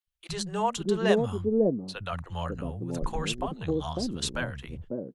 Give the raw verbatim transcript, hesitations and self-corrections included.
"It is not a dilemma," said Doctor Martineau, with a corresponding loss of asperity.